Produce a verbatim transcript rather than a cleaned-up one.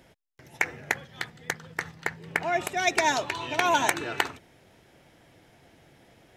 Or a strikeout. Come on. Yeah.